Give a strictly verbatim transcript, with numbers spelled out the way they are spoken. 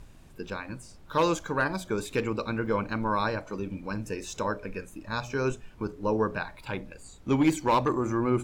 the Giants. Carlos Carrasco is scheduled to undergo an M R I after leaving Wednesday's start against the Astros with lower back tightness. Luis Robert was removed